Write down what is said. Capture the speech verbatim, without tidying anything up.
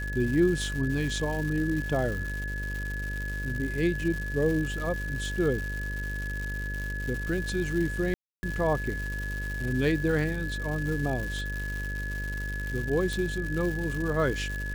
the youths when they saw me retire. And the aged rose up and stood. The princes refrained from talking, and laid their hands on their mouths. The voices of nobles were hushed,